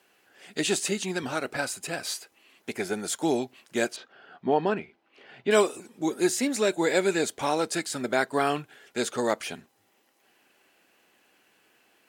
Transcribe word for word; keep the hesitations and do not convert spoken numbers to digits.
It's just teaching them how to pass the test, because then the school gets more money. You know, it seems like wherever there's politics in the background, there's corruption.